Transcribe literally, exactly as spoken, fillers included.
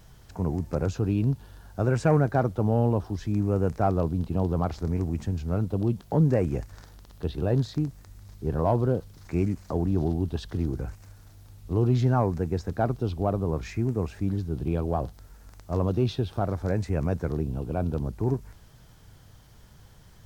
conegut per Assorín, adreçà una carta molt efusiva datada el vint-i-nou de març de mil vuit-cents noranta-vuit, on deia que Silenci era l'obra que ell hauria volgut escriure. L'original d'aquesta carta es guarda a l'arxiu dels fills d'Adrià Gual. A la mateixa es fa referència a Maeterlinck, el gran dramaturg,